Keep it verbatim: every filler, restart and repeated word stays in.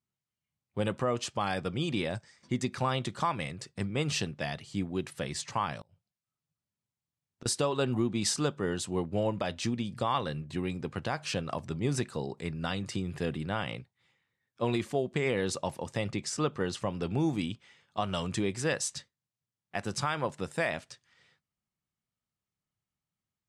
When approached by the media, he declined to comment and mentioned that he would face trial. The stolen ruby slippers were worn by Judy Garland during the production of the musical in nineteen thirty-nine. Only four pairs of authentic slippers from the movie are known to exist. At the time of the theft,